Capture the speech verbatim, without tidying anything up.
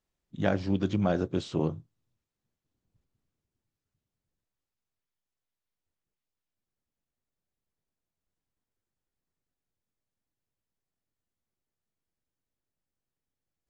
e ajuda demais a pessoa.